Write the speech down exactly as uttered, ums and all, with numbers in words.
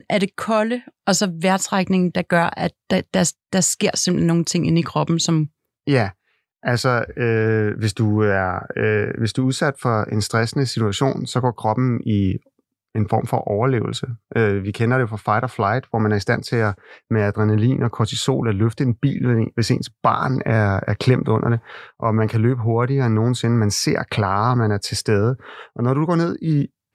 er det kolde, og så vejrtrækningen, der gør, at der, der, der sker simpelthen nogle ting inde i kroppen, som... Ja, altså øh, hvis, du er, øh, hvis du er udsat for en stressende situation, så går kroppen i en form for overlevelse. Øh, vi kender det fra fight or flight, hvor man er i stand til at med adrenalin og kortisol at løfte en bil, hvis ens barn er, er klemt under det, og man kan løbe hurtigere end nogensinde, man ser klarere, man er til stede. Og når du går ned i